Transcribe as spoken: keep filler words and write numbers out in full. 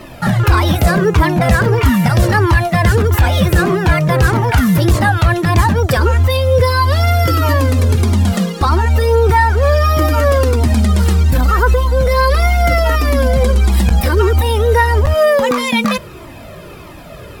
Kaizam thundaram, downam mandaram, saizam nadaram, singam mandaram, jumpingam, pumpingam, throbbingam, thumpingam.